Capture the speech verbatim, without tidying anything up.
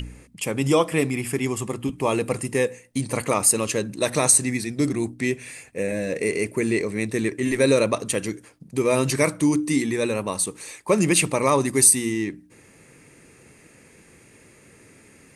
Cioè, mediocre mi riferivo soprattutto alle partite intraclasse, no? Cioè, la classe divisa in due gruppi eh, e, e quelli, ovviamente, il, il livello era basso, cioè, gio- dovevano giocare tutti, il livello era basso. Quando invece parlavo di questi